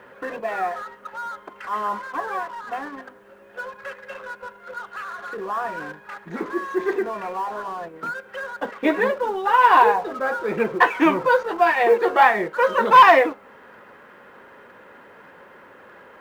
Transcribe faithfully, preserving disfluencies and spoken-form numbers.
Pretty bad. Um, I'm not mad. She's lying. She's doing a lot of lying. If it's a lie, push the button. Push the button. Push the button. Push the button.